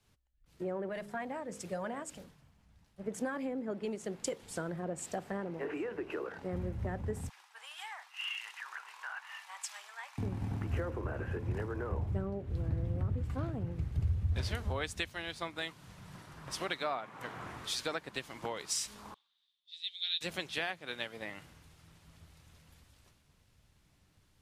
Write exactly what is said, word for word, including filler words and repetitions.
The only way to find out is to go and ask him. If it's not him, he'll give you some tips on how to stuff animals. If he is the killer, then we've got this for the air. Shit, you're really nuts. That's why you like me. Be careful, Madison. You never know. Don't worry, I'll be fine. Is her voice different or something? I swear to God, her, she's got like a different voice. She's even got a different jacket and everything.